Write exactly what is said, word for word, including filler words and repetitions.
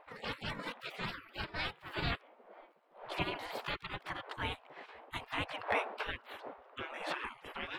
James is stepping up to the plate and making big cuts on these house.